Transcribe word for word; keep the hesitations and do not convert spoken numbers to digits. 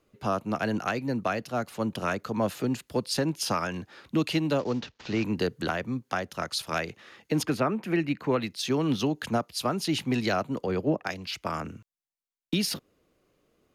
Partner einen eigenen Beitrag von drei Komma fünf Prozent zahlen. Nur Kinder und Pflegende bleiben beitragsfrei. Insgesamt will die Koalition so knapp zwanzig Milliarden Euro einsparen. Israel